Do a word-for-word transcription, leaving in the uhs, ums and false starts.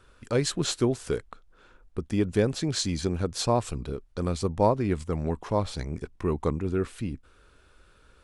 The ice was still thick, but the advancing season had softened it, and as a body of them were crossing, it broke under their feet.